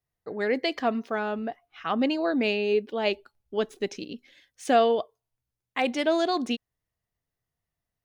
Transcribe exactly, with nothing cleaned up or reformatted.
Where did they come from? How many were made? Like, what's the tea? So I did a little deep